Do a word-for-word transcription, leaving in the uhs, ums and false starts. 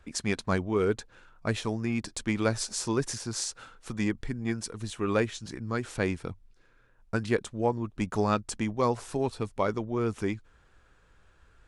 takes me at my word, I shall need to be less solicitous for the opinions of his relations in my favour, and yet one would be glad to be well thought of by the worthy.